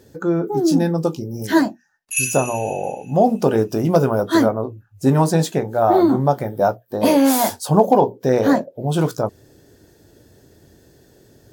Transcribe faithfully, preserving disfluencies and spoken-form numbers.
大学いちねんの時に、うんはい、実はあの、モントレーという今でもやってる、はい、あの、全日本選手権が群馬県であって、うんえー、その頃って、面白くて、